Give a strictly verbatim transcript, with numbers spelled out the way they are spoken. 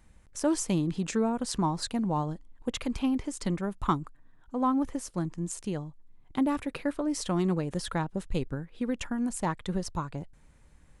So saying, he drew out a small skin wallet, which contained his tinder of punk, along with his flint and steel, and after carefully stowing away the scrap of paper, he returned the sack to his pocket.